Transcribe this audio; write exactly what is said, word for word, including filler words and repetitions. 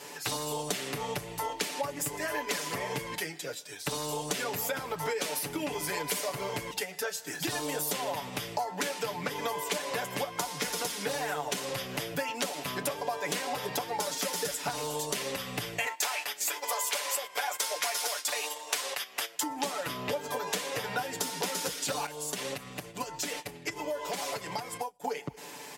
Why you standing there, man? You can't touch this. Yo, sound the bell. School is in, sucker. You can't touch this. Give me a song or rhythm, making them sweat. That's what I'm giving them now. They know. You talk about the hammer, you're talking about a show that's hyped and tight. Singles are sweat so fast on a whiteboard tape. To learn what's gonna take in the nineties to burn the charts. Legit. Either work hard or you might as well quit.